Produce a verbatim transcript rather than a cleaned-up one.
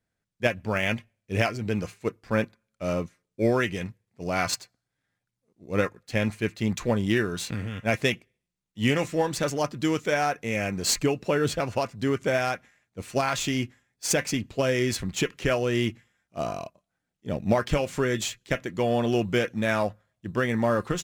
that brand. It hasn't been the footprint of Oregon the last, whatever, ten, fifteen, twenty years. Mm-hmm. And I think uniforms has a lot to do with that, and the skill players have a lot to do with that. The flashy, sexy plays from Chip Kelly, uh, you know, Mark Helfrich kept it going a little bit. Now you bring in Mario Cristobal.